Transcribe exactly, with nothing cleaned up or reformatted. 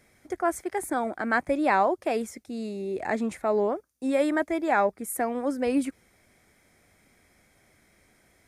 classificação a material, que é isso que a gente falou, e a imaterial, que são os meios de